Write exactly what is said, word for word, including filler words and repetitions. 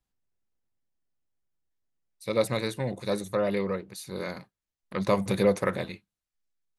صدق سمعت اسمه وكنت عايز اتفرج عليه قريب، بس آه، قلت افضل كده اتفرج عليه.